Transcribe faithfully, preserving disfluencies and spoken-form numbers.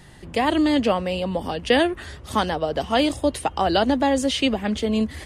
گرم جامعه مهاجر، خانواده های خود، فعالان ورزشی و همچنین